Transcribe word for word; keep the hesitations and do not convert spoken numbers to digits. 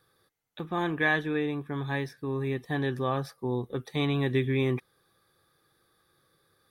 Upon graduating from high school he attended law school, obtaining a degree in